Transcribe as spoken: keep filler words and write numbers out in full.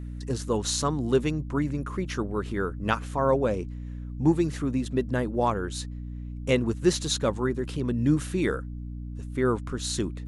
as though some living, breathing creature were here, not far away, moving through these midnight waters. And with this discovery, there came a new fear, the fear of pursuit.